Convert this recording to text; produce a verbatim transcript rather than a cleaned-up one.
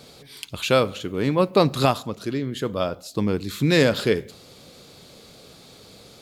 עכשיו, כשבאים עוד פעם טרח, מתחילים עם שבת, זאת אומרת, לפני החטא.